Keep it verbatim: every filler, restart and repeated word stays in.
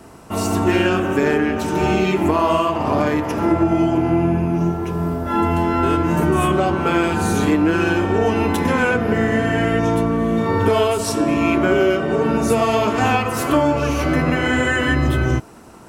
Der Welt die Wahrheit kund, Flamme, Sinne und Gemüt, das Liebe unser Herz durchglüht.